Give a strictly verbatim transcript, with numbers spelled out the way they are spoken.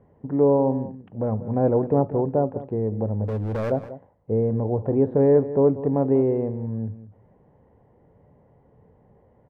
ejemplo, bueno, una de las últimas preguntas, porque bueno, me tengo que ir ahora. Eh, me gustaría saber todo el tema de, mm,